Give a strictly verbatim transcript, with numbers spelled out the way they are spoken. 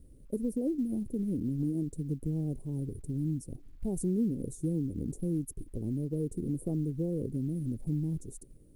It was late in the afternoon when we entered the broad highway to Windsor, passing numerous yeomen and tradespeople on their way to and from the royal domain of Her Majesty.